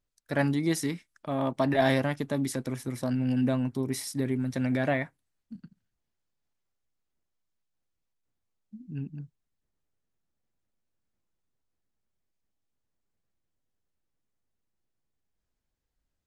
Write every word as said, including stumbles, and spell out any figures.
Keren juga sih. Eh, pada akhirnya kita bisa terus-terusan mengundang turis dari mancanegara ya. Mm-mm.